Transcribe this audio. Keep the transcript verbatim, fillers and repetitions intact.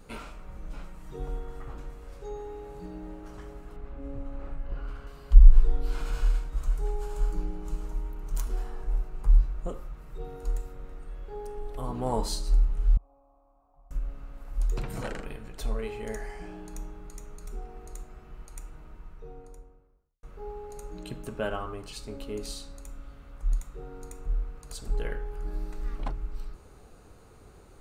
Almost. Put my inventory here. Keep the bed on me just in case. Some dirt.